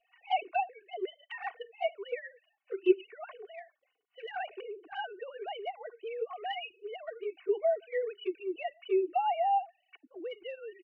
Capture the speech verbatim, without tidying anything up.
And Buster said this is a big layer from each dry layer. So now I can um, go in my network view on my network view toolbar here, which you can get to via Windows